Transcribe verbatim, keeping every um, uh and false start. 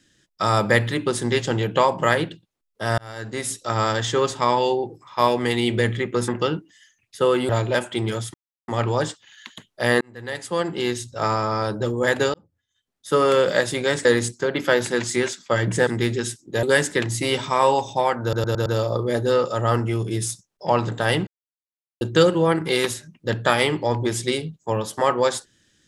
uh, battery percentage on your top right. Uh, this uh, shows how how many battery per sample so you are left in your smartwatch. And the next one is uh, the weather. So as you guys, there is thirty-five Celsius for examples. You guys can see how hot the, the, the weather around you is all the time. The third one is the time, obviously, for a smartwatch.